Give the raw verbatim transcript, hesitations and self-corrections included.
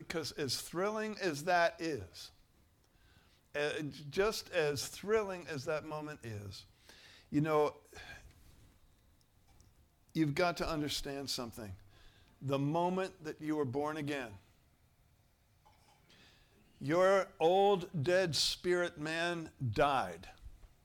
Because as thrilling as that is, uh, just as thrilling as that moment is, you know, you've got to understand something. The moment that you were born again, your old dead spirit man died.